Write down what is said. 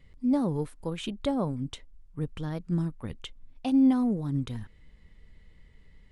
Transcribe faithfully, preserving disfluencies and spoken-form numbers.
"No, of course you don't," replied Margaret, "and no wonder."